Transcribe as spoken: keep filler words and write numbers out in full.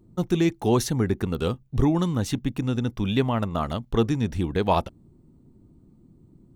ഭ്രൂണത്തിലെ കോശമെടുക്കുന്നത് ഭ്രൂണം നശിപ്പിക്കുന്നതിന് തുല്യമാണെന്നാണ് പ്രതിനിധിയുടെ വാദം